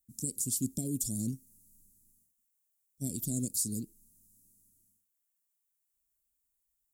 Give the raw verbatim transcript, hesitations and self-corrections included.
breakfast with bow time. Party time excellent.